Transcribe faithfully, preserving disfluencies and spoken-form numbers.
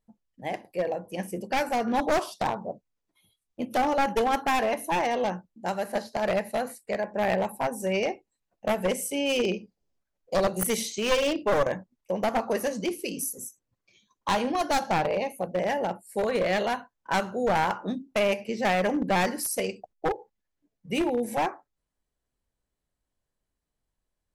né? Porque ela tinha sido casada, não gostava. Então, ela deu uma tarefa a ela, dava essas tarefas que era para ela fazer, para ver se ela desistia e ia embora. Então, dava coisas difíceis. Aí, uma da tarefa dela foi ela aguar um pé que já era um galho seco de uva